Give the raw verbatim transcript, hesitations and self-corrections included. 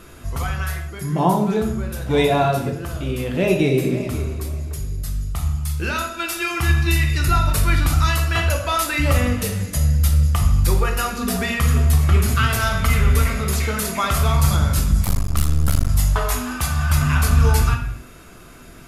Mangue, goyave et reggae. Love and unity is our precious ointment upon the head. Go went down to the beer, you I not beer, went into the skirts of my garment. I know I